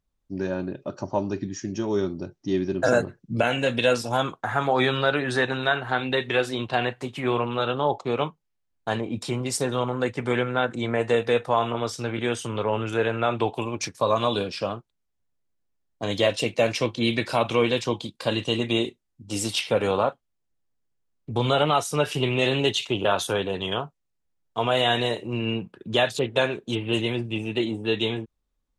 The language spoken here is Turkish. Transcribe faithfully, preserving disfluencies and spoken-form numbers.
de yani kafamdaki düşünce o yönde diyebilirim Evet, sana. ben de biraz hem hem oyunları üzerinden hem de biraz internetteki yorumlarını okuyorum. Hani ikinci sezonundaki bölümler IMDb puanlamasını biliyorsundur. On üzerinden dokuz buçuk falan alıyor şu an. Hani gerçekten çok iyi bir kadroyla çok iyi- kaliteli bir dizi çıkarıyorlar. Bunların aslında filmlerinin de çıkacağı söyleniyor. Ama yani m, gerçekten izlediğimiz dizide izlediğimiz